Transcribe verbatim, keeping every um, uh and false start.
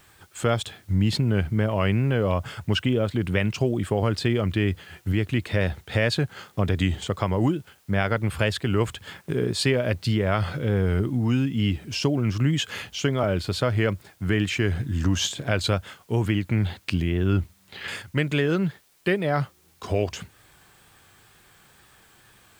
Først missende med øjnene og måske også lidt vantro i forhold til, om det virkelig kan passe. Og da de så kommer ud, mærker den friske luft, øh, ser, at de er øh, ude i solens lys, synger altså så her, welche Lust, altså, åh, hvilken glæde. Men glæden, den er kort.